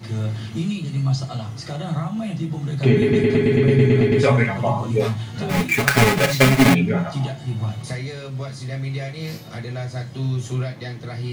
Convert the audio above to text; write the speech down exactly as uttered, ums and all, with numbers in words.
Ini jadi masalah. Sekarang ramai yang tipu mereka. Tidak dibuat. Saya buat sidang media ni adalah satu surat yang terakhir.